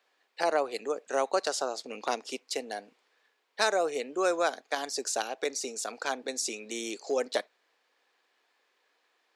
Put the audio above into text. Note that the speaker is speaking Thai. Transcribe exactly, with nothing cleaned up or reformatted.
ถ้าเราเห็นด้วยเราก็จะสนับสนุนความคิดเช่นนั้นถ้าเราเห็นด้วยว่าการศึกษาเป็นสิ่งสำคัญเป็นสิ่งดีควรจัด